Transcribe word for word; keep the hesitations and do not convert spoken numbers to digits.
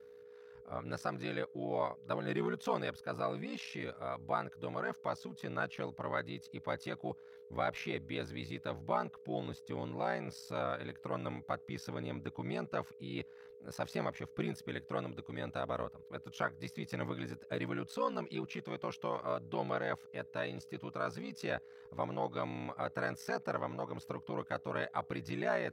На самом деле о довольно революционной, я бы сказал, вещи. Банк Дом эр эф, по сути, начал проводить ипотеку вообще без визита в банк, полностью онлайн, с электронным подписыванием документов и совсем вообще, в принципе, электронным документооборотом. Этот шаг действительно выглядит революционным, и учитывая то, что Дом эр эф — это институт развития, во многом трендсеттер, во многом структура, которая определяет